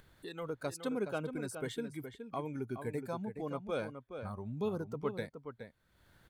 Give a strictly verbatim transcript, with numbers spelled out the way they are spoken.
என்னோட கஸ்டமருக்கு அனுப்பின ஸ்பெஷல் கிஃப்ட் அவங்களுக்கு கிடைக்காம போனப்ப நான் ரொம்ப வருத்தப்பட்டேன்.